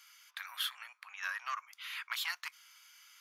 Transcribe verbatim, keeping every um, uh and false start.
tenemos una impunidad enorme. Imagínate